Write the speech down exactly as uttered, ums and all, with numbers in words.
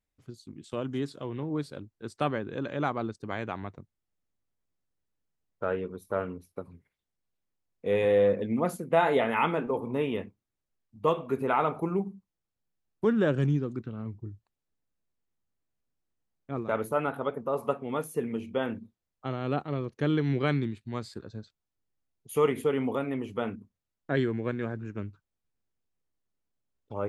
في الس- سؤال بيس او نو، واسال استبعد، ال- العب على الاستبعاد عامه. طيب استنى استنى. آه الممثل ده يعني عمل اغنيه ضجت العالم كله. كل اغانيه ضجت العالم كله. يلا يا طب عم. استنى، خلي بالك انت قصدك ممثل مش باند. انا لا، انا بتكلم مغني مش ممثل اساسا. سوري سوري، مغني مش باند. ايوه مغني واحد مش بنت.